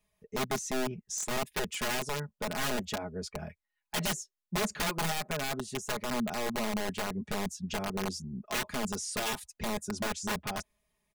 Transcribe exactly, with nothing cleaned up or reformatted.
A B C slim fit trouser, but I'm a joggers guy. I just, once COVID happened, I was just like, I'm, I want to wear jogging pants and joggers and all kinds of soft pants as much as I possibly